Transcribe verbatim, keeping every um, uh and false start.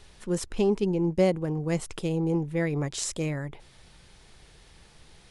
was painting in bed when West came in very much scared.